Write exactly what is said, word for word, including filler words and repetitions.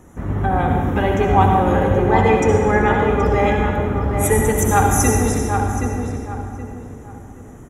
Um, but I did want the, the weather to warm up a little bit, since it's not super, super, super, super